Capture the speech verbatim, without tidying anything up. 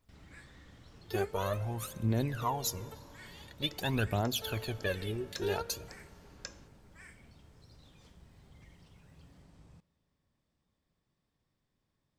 Der Bahnhof Nennhausen liegt an der Bahnstrecke Berlin–Lehrte.